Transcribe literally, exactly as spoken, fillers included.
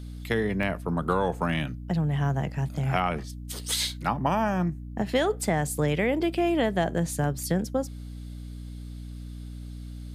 carrying that for my girlfriend. I don't know how that got there. How, not mine. A field test later indicated that the substance was